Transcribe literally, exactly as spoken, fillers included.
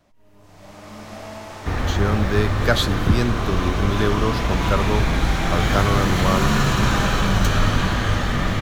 de casi ciento diez mil euros con cargo al canon anual